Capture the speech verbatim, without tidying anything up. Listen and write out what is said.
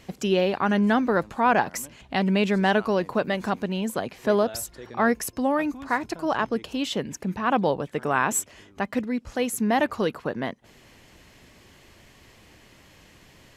F D A on a number of products, and major medical equipment companies like Philips are exploring practical applications compatible with the glass that could replace medical equipment.